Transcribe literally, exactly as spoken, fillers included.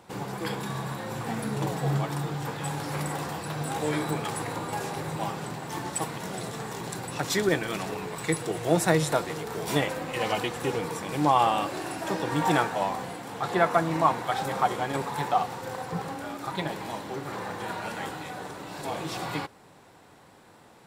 割とこういうふうな、まあ、ちょっと鉢植えのようなものが結構盆栽仕立てにこうね枝ができてるんですよね。まあちょっと幹なんかは明らかにまあ昔に針金をかけたかけないとまあこういうふうな感じにならないんで、まあ、意識的